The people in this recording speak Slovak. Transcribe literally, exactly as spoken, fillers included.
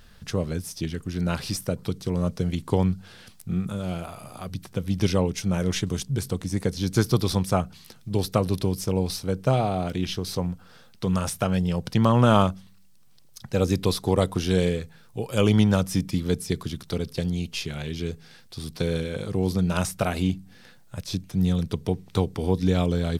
čo vec, tiež akože nachystať to telo na ten výkon, aby teda vydržalo čo najdlhšie bez toho kyslíka. Čiže cez toto som sa dostal do toho celého sveta a riešil som to nastavenie optimálne a teraz je to skôr akože o eliminácii tých vecí, akože, ktoré ťa ničia. Je, že to sú tie rôzne nástrahy a či nie len to po, toho pohodlia, ale aj